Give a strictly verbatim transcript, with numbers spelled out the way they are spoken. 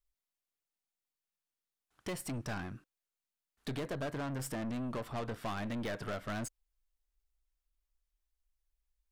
Testing time. To get a better understanding of how to find and get reference